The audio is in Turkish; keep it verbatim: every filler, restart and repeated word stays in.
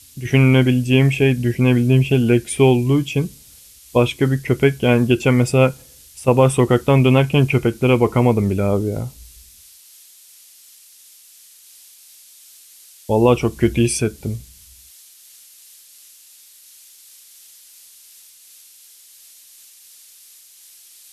düşünebileceğim şey, düşünebildiğim şey Lexi olduğu için başka bir köpek, yani geçen mesela sabah sokaktan dönerken köpeklere bakamadım bile abi ya. Vallahi çok kötü hissettim.